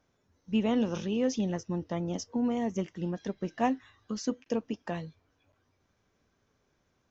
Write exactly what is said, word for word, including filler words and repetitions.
Vive en los ríos y en las montañas húmedas del clima tropical o subtropical.